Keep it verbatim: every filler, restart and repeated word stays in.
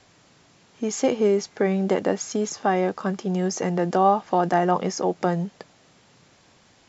he said he is praying that the ceasefire continues and the door for dialogue is opened